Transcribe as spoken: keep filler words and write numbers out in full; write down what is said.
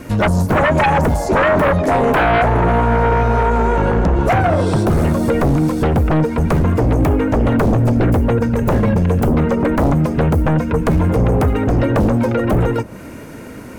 Las estrellas del cielo caerán.